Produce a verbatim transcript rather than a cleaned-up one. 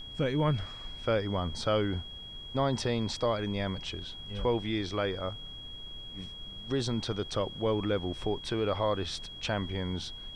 thirty-one. thirty-one. So nineteen, started in the amateurs. Yeah. twelve years later, you've risen to the top, world level, fought two of the hardest champions